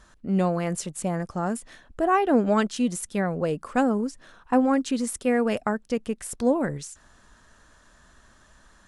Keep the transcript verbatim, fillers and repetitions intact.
"No," answered Santa Claus, "but I don't want you to scare away crows. I want you to scare away Arctic explorers."